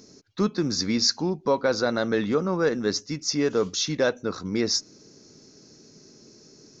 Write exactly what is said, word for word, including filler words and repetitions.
W tutym zwisku pokaza na milionowe inwesticije do přidatnych měst.